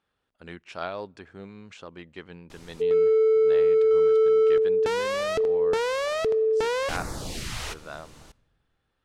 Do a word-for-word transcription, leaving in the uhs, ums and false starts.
A new child to whom shall be given dominion, nay, to whom has been given dominion, or is it passed to them?